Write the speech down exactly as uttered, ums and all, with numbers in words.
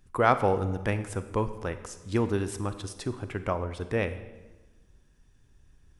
Gravel in the banks of both lakes yielded as much as two hundred dollars a day.